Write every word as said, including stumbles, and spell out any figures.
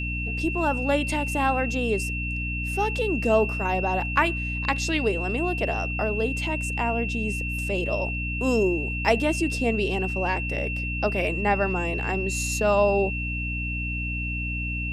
People have latex allergies. Fucking go cry about it. I actually, wait, let me look it up. Are latex allergies fatal? Ooh, I guess you can be anaphylactic. Okay, never mind. I'm so